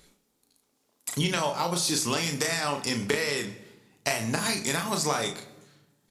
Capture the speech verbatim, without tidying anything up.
you know, I was just laying down in bed at night, and I was like,